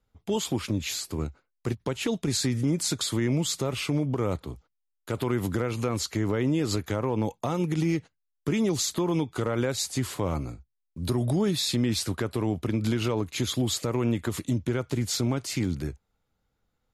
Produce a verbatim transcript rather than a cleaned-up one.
послушничества предпочел присоединиться к своему старшему брату, который в гражданской войне за корону Англии принял сторону короля Стефана. Другой, семейство которого принадлежало к числу сторонников императрицы Матильды,